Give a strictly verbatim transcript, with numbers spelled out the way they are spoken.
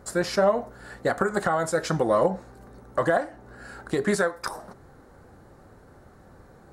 this show, yeah, put it in the comment section below. Okay? Okay, peace out.